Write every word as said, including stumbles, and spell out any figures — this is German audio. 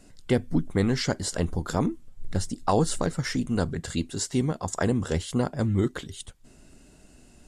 Der Bootmanager ist ein Programm, das die Auswahl verschiedener Betriebssysteme auf einem Rechner ermöglicht.